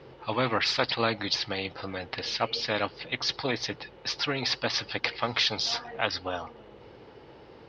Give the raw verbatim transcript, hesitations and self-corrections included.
However, such languages may implement a subset of explicit string-specific functions as well.